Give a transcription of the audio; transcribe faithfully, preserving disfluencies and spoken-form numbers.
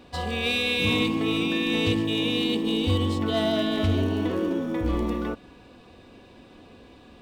Here to stay.